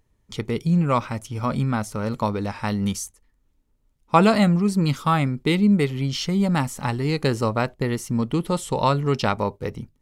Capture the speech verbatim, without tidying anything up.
که به این راحتی ها این مسائل قابل حل نیست. حالا امروز میخوایم بریم به ریشه مسئله قضاوت برسیم و دو تا سوال رو جواب بدیم.